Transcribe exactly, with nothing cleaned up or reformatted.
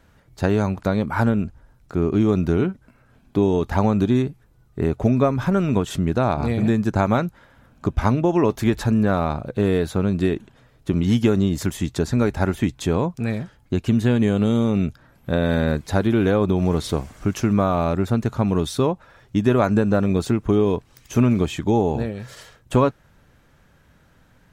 자유한국당의 많은 그 의원들 또 당원들이 예, 공감하는 것입니다. 네. 근데 이제 다만 그 방법을 어떻게 찾냐에서는 이제 좀 이견이 있을 수 있죠. 생각이 다를 수 있죠. 네. 예, 김세현 의원은 에, 자리를 내어놓음으로써 불출마를 선택함으로써 이대로 안 된다는 것을 보여주는 것이고 네. 저